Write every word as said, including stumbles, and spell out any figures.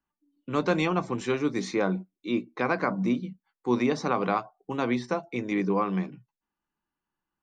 No tenia una funció judicial i cada cabdill podia celebrar una vista individualment.